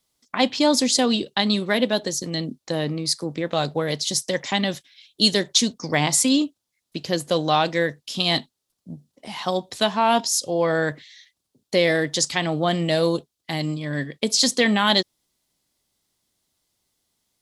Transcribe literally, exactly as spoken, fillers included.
I P Ls are so, you, and you write about this in the, the New School Beer blog, where it's just, they're kind of either too grassy because the lager can't help the hops, or they're just kind of one note and you're, it's just, they're not as